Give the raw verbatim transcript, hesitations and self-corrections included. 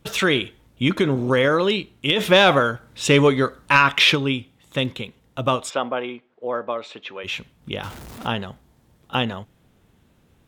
Three, you can rarely, if ever, say what you're actually thinking about somebody or about a situation. Yeah, I know. I know.